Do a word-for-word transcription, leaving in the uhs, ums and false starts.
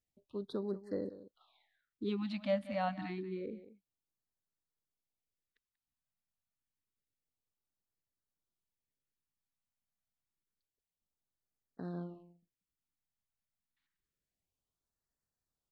पूछो मुझसे, ये मुझे कैसे याद रहेंगे।